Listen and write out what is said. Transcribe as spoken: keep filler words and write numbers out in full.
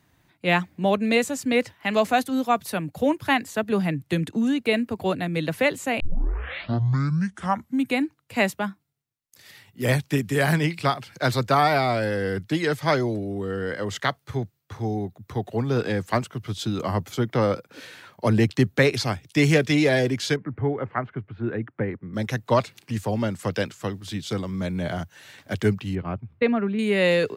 Ja, Morten Messerschmidt, han var først udråbt som kronprins, så blev han dømt ude igen på grund af Melderfeld-sag. Men i kampen igen, Kasper. Ja, det, det er han helt klart. Altså, der er, D F har jo, øh, er jo skabt på, på, på grundlaget af Fremskridtspartiet og har forsøgt at, at lægge det bag sig. Det her, det er et eksempel på, at Fremskridtspartiet er ikke bag dem. Man kan godt blive formand for Dansk Folkeparti, selvom man er, er dømt i retten. Det må du lige øh,